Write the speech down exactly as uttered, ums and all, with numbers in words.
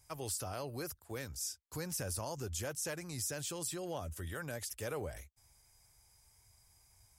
travel style with Quince. Quince has all the jet-setting essentials you'll want for your next getaway,